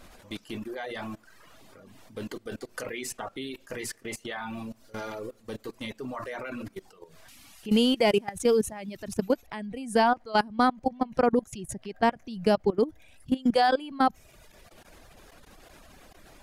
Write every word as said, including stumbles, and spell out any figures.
bikin juga yang bentuk-bentuk keris, tapi keris-keris yang uh, bentuknya itu modern gitu. Kini dari hasil usahanya tersebut, Andrizal telah mampu memproduksi sekitar tiga puluh hingga lima puluh